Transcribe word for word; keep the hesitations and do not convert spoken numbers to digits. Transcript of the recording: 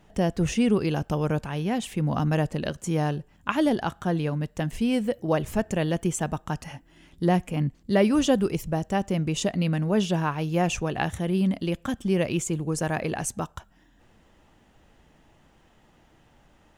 تشير إلى تورط عياش في مؤامرة الاغتيال على الأقل يوم التنفيذ والفترة التي سبقته، لكن لا يوجد إثباتات بشأن من وجه عياش والآخرين لقتل رئيس الوزراء الأسبق.